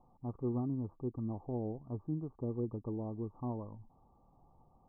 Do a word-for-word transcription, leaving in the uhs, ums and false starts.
After running a stick in the hole, I soon discovered that the log was hollow.